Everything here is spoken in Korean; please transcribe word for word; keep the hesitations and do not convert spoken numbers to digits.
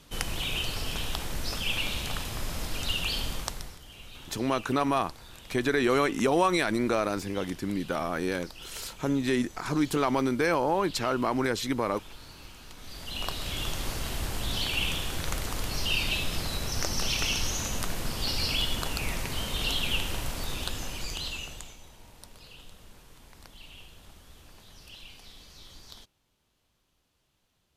정말 그나마 계절의 여, 여왕이 아닌가라는 생각이 듭니다. 예, 한 이제 하루 이틀 남았는데요. 잘 마무리하시기 바라고.